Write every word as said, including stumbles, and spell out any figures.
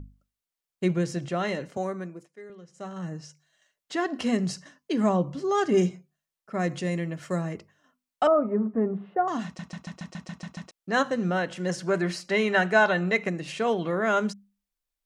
He was a giant foreman with fearless eyes. "Judkins, you're all bloody!" cried Jane in a fright. "Oh, you've been shot!" "Nothing much, Miss Withersteen. I got a nick in the shoulder. I'm